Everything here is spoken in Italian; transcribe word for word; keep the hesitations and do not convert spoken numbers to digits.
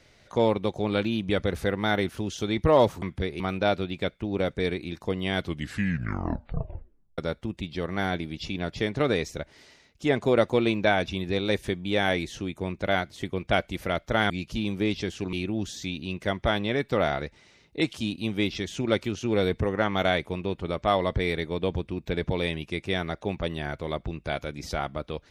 Accordo con la Libia per fermare il flusso dei profughi, il mandato di cattura per il cognato di Fini da tutti i giornali vicino al centrodestra. Chi ancora con le indagini dell'F B I sui, contratti, sui contatti fra Trump, chi invece sui russi in campagna elettorale e chi invece sulla chiusura del programma Rai condotto da Paola Perego dopo tutte le polemiche che hanno accompagnato la puntata di sabato.